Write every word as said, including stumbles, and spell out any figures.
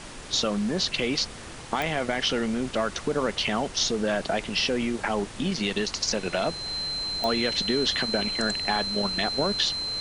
So in this case, I have actually removed our Twitter account so that I can show you how easy it is to set it up. All you have to do is come down here and add more networks.